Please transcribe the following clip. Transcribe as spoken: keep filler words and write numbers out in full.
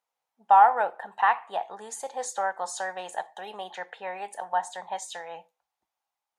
Barr wrote compact yet lucid historical surveys of three major periods of Western history.